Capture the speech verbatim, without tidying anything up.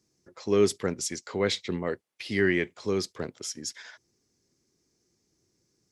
close parentheses, question mark, period, close parentheses.